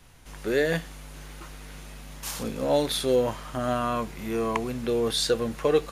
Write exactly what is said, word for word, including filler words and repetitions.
We also have your Windows seven protocol.